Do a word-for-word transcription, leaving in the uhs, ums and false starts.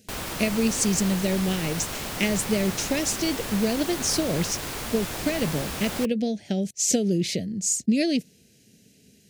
every season of their lives as their trusted, relevant source for credible, equitable health solutions. Nearly